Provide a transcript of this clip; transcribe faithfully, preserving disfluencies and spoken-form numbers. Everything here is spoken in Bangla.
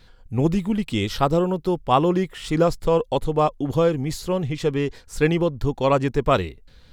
নদীগুলিকে সাধারণত পাললিক শিলাস্তর অথবা উভয়ের মিশ্রণ হিসাবে শ্রেণীবদ্ধ করা যেতে পারে।